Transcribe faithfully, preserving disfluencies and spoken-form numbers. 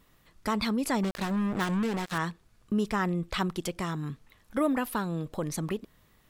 การทำวิจัยในครั้งนั้นเนี่ยนะคะมีการทำกิจกรรมร่วมรับฟังผลสัมฤทธิ์